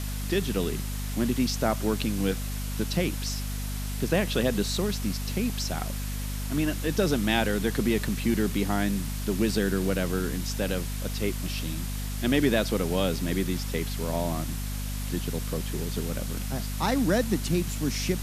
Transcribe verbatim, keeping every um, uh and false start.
digitally? When did he stop working with the tapes? Because they actually had to source these tapes out. I mean, it, it doesn't matter. There could be a computer behind the wizard or whatever instead of a tape machine. And maybe that's what it was. Maybe these tapes were all on digital Pro Tools or whatever. I, I read the tapes were shipped